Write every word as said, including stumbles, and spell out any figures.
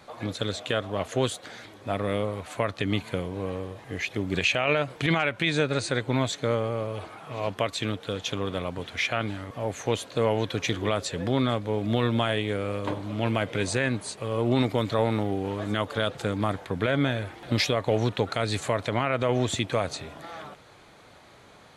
Am înțeles, chiar a fost, dar foarte mică, eu știu, greșeală. Prima repriză, trebuie să recunosc că a aparținut celor de la Botoșani. Au fost, au avut o circulație bună, mult mai, mult mai prezenți. Unul contra unul ne-au creat mari probleme. Nu știu dacă au avut ocazii foarte mari, dar au avut situații.